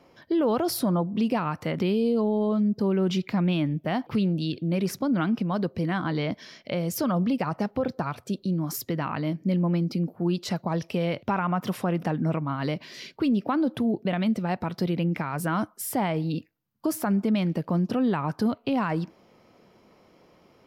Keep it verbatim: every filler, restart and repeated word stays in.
loro sono obbligate deontologicamente, quindi ne rispondono anche in modo penale, eh, sono obbligate a portarti in ospedale nel momento in cui c'è qualche parametro fuori dal normale. Quindi quando tu veramente vai a partorire in casa sei costantemente controllato e hai